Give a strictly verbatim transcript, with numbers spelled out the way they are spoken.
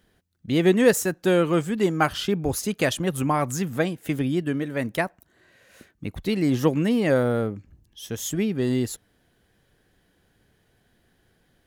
Bienvenue à cette revue des marchés boursiers Cachemire du mardi vingt février deux mille vingt-quatre. Mais écoutez, les journées euh, se suivent et